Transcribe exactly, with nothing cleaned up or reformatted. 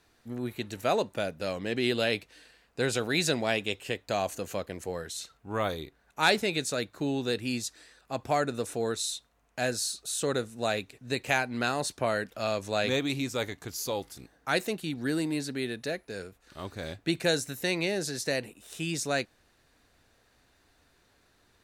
we could develop that, though. Maybe, like, there's a reason why he get kicked off the fucking Force. Right. I think it's, like, cool that he's a part of the Force as sort of, like, the cat and mouse part of, like... Maybe he's, like, a consultant. I think he really needs to be a detective. Okay. Because the thing is, is that he's, like...